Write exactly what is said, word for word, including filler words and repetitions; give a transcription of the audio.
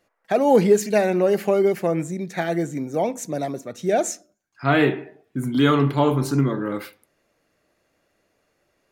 Hallo, hier ist wieder eine neue Folge von sieben Tage, sieben Songs. Mein Name ist Matthias. Hi, wir sind Leon und Paul von Cinemagraph.